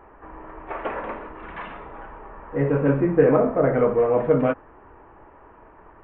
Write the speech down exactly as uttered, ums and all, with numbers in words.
Este es el sistema para que lo puedan observar.